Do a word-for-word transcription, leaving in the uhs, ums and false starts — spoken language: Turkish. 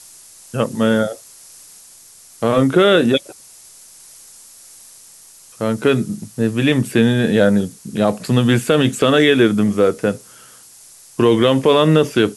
Yapma ya. Kanka ya kanka ne bileyim senin yani yaptığını bilsem ilk sana gelirdim zaten. Program falan nasıl